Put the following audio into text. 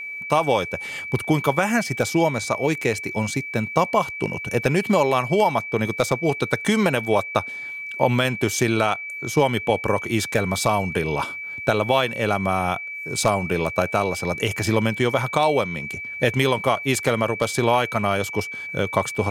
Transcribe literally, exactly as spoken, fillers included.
tavoite, mutta kuinka vähän sitä Suomessa oikeasti on sitten tapahtunut. Että nyt me ollaan huomattu, niin kuin tässä on puhuttu, että kymmenen vuotta on menty sillä Suomi Pop Rock -iskelmä soundilla, tällä Vain elämää soundilla tai tällaisella. Ehkä silloin menty jo vähän kauemminkin. Että milloinka iskelmä rupesi silloin aikanaan joskus kaksituhatta